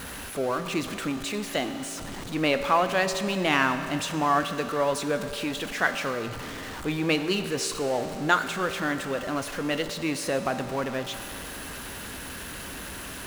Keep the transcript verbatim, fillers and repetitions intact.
Four, choose between two things. You may apologize to me now and tomorrow to the girls you have accused of treachery, or you may leave this school, not to return to it unless permitted to do so by the Board of Education.